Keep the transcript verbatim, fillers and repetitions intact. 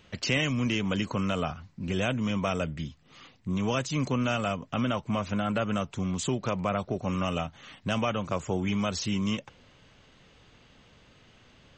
Tiɲɛ mun de Mali kɔnɔna la gɛlɛya jumɛn b'a la bi ni wagati in kɔnɔna la an bɛna kuma fana an da bɛna tu musow ka baarako kɔnɔna la n'an b'a dɔn k'a fɔ huit mars ni